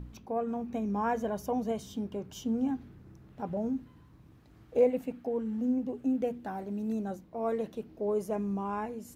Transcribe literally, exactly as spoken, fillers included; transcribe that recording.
de cola não tem mais, era só uns restinhos que eu tinha, tá bom? Ele ficou lindo em detalhe, meninas. Olha que coisa mais